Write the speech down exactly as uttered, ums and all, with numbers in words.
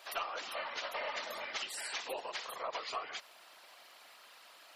Да, и снова провожаю.